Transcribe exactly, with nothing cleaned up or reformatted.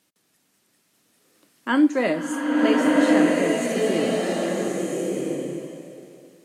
Andreas placed the shell against his ear.